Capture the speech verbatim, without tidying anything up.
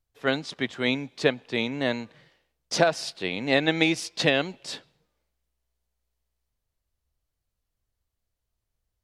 difference between tempting and testing. Enemies tempt.